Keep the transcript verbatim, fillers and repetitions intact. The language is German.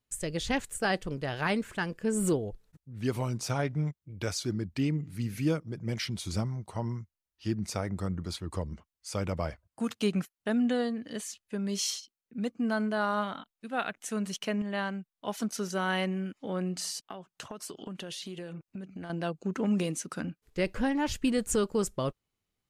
aus der Geschäftsleitung der Rheinflanke so: Wir wollen zeigen, dass wir mit dem, wie wir mit Menschen zusammenkommen, jedem zeigen können, du bist willkommen. Sei dabei. Gut gegen Fremdeln ist für mich miteinander, über Aktionen sich kennenlernen, offen zu sein und auch trotz Unterschiede miteinander gut umgehen zu können. Der Kölner Spielezirkus baut